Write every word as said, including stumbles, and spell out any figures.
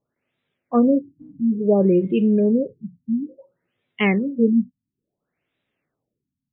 Honesty is valued in many cities and religions.